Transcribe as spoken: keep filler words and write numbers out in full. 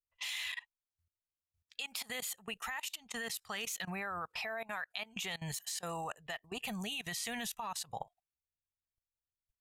into this, we crashed into this place and we are repairing our engines so that we can leave as soon as possible.